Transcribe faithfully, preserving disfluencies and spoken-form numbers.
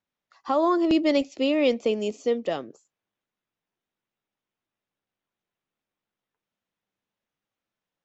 How long have you been experiencing these symptoms?